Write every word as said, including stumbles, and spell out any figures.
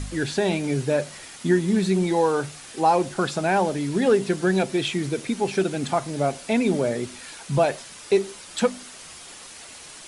you're saying is that you're using your loud personality really to bring up issues that people should have been talking about anyway, but it took